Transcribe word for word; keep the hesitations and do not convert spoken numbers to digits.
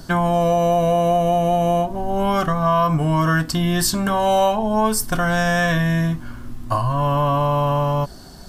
Ora mortis nostrae. Amen.